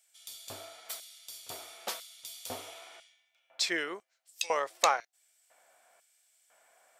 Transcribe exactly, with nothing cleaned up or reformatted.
two, four, five.